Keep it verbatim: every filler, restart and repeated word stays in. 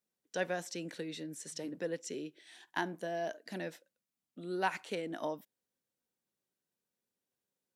diversity, inclusion, sustainability, and the kind of lacking of